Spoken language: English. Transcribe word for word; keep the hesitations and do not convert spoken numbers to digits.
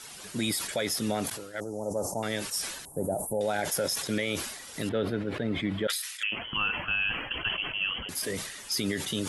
at least twice a month for every one of our clients. They got full access to me, and those are the things you just don't see. Senior team